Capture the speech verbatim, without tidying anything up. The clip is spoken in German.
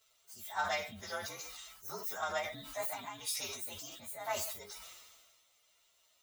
Tief arbeiten bedeutet, so zu arbeiten, dass ein angestrebtes Ergebnis erreicht wird.